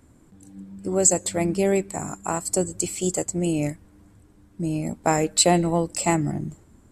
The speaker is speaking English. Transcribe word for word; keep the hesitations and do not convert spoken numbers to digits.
He was at Rangirippa after the defeat at Mere (Mere) by General Cameron.